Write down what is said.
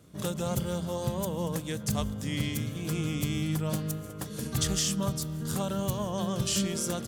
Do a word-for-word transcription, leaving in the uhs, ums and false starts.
قدرهای تقدیرم چشمت خراشی زد